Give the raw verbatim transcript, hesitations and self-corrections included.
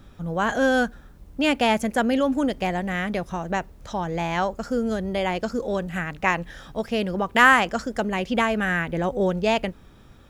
หนูว่าเออเนี่ยแกฉันจะไม่ร่วมหุ้นกับแกแล้วนะเดี๋ยวขอแบบถอนแล้วก็คือเงินใดๆก็คือโอนหารกันโอเคหนูก็บอกได้ก็คือกำไรที่ได้มาเดี๋ยวเราโอนแยกกัน